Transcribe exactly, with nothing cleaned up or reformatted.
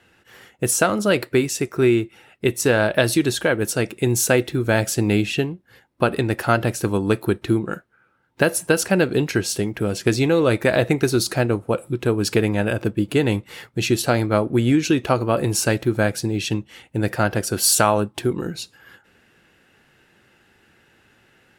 It sounds like basically it's, uh, as you described, it's like in situ vaccination, but in the context of a liquid tumor. That's that's kind of interesting to us because, you know, like I think this was kind of what Ute was getting at at the beginning when she was talking about, we usually talk about in situ vaccination in the context of solid tumors.